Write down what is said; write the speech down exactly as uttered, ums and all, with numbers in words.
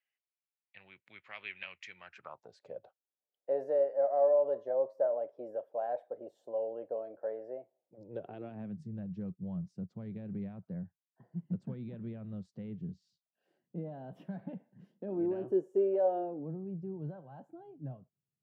and we we probably know too much about this kid. Is it are all the jokes that like he's the Flash, but he's slowly going crazy? No, I don't. I haven't seen that joke once. That's why you got to be out there. That's why you got to be on those stages. Yeah, that's right. Yeah, we you went know? to see. Uh, what did we do? Was that last night? No,